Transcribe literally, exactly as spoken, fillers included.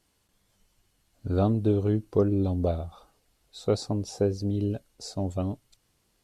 vingt-deux rue Paul Lambard, soixante-seize mille cent vingt